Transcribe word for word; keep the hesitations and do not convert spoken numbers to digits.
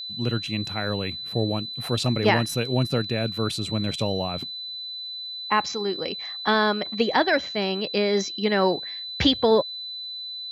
liturgy entirely for one for somebody yeah. once they once they're dead versus when they're still alive. Absolutely. Um, the other thing is, you know, people